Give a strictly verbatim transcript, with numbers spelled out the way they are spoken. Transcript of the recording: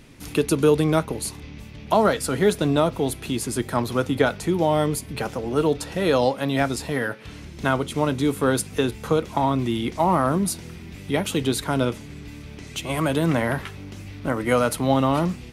get to building Knuckles. Alright, so here's the Knuckles pieces it comes with. You got two arms, you got the little tail, and you have his hair. Now what you want to do first is put on the arms. You actually just kind of jam it in there. There we go, that's one arm.